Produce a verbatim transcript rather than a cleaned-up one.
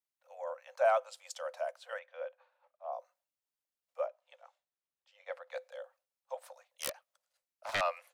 or in Dialga's V-Star attack is very good. Um, but, you know, do you ever get there? Hopefully. Yeah. Um,